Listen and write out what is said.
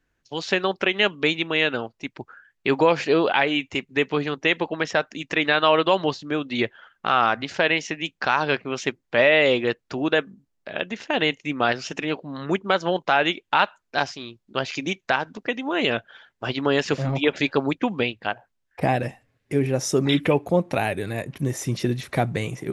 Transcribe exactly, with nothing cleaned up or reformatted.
você não treina bem de manhã, não. Tipo, eu gosto, eu, aí, tipo, depois de um tempo, eu comecei a ir treinar na hora do almoço do meu dia. A diferença de carga que você pega, tudo é, é diferente demais. Você treina com muito mais vontade, a- assim, eu acho que de tarde do que de manhã. Mas de manhã seu É uma dia fica muito bem, cara. Cara, eu já sou meio que ao contrário, né? Nesse sentido de ficar bem.